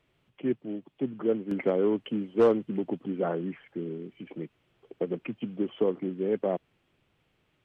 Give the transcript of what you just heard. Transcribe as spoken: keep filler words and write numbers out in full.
que pour toute grande ville, qui est zone qui est beaucoup plus à risque sismique. Par exemple, tout type de sol qui est par